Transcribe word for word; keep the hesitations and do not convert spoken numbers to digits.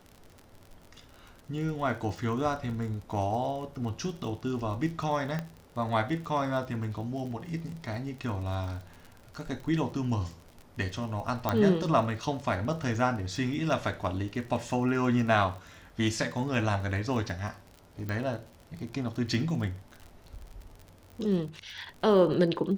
Như ngoài cổ phiếu ra thì mình có một chút đầu tư vào Bitcoin đấy. Và ngoài Bitcoin ra thì mình có mua một ít những cái như kiểu là các cái quỹ đầu tư mở để cho nó an toàn ừ. nhất. Tức là mình không phải mất thời gian để suy nghĩ là phải quản lý cái portfolio như nào, vì sẽ có người làm cái đấy rồi chẳng hạn. Thì đấy là những cái kênh đầu tư chính của mình. Ừ. Ờ, mình cũng